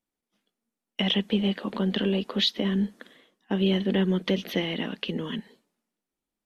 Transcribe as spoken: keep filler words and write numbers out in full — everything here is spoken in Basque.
Errepideko kontrola ikustean, abiadura moteltzea erabaki nuen.